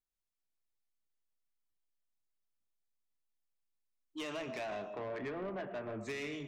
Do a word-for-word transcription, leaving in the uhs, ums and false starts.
いや、なんか、こう、世の中の全員